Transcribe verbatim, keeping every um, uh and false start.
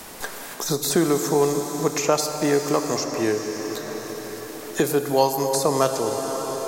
The xylophone would just be a glockenspiel if it wasn't so metal.